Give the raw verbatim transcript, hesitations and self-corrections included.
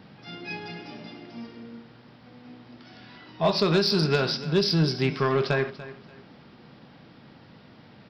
Also, this is the this is the prototype.